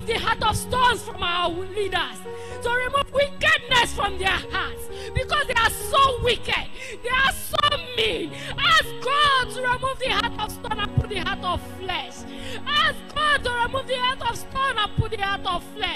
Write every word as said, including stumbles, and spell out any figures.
the heart of stones from our leaders, to remove wickedness from their hearts, because they are so wicked, they are so mean. Ask God to remove the heart of stone and put the heart of flesh. Ask God to remove the heart of stone and put the heart of flesh.